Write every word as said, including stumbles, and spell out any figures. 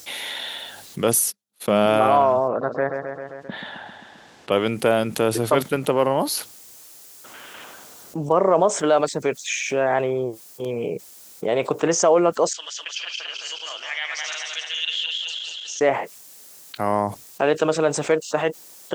بس ف ما اه انا فاهم. طيب انت انت طب سافرت انت برا مصر؟ بره مصر لا ما سافرتش يعني. يعني كنت لسه اقول لك اصلا ما سافرتش غير الزهره ولا حاجه، مثلا سافرت غير الساحل. اه. هل انت مثلا سافرت في حته